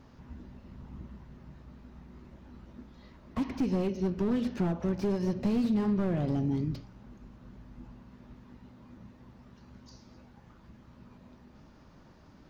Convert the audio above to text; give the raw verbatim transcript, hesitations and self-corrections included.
Activate the bold property of the page number element.